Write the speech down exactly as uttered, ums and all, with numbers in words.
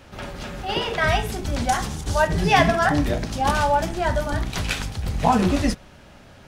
Hey, nice, Satija. What is the other one? Yeah, what is the other one? Wow, look at this.